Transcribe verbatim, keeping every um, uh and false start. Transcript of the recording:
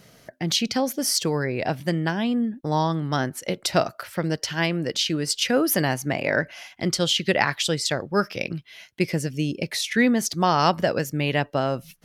And she tells the story of the nine long months it took from the time that she was chosen as mayor until she could actually start working because of the extremist mob that was made up of